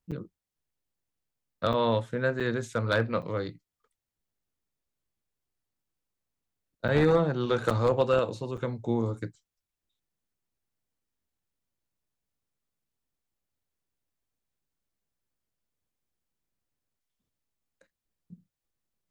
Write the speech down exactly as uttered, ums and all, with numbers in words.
اه، في نادي لسه ملعبنا قريب. ايوه، اللي كهربا ضيع قصاده كام كوره كده.